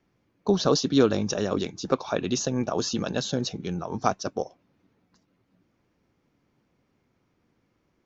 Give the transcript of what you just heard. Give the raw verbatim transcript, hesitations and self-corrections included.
高手是必要靚仔有型，只不過係你啲星斗市民一廂情願諗法咋噃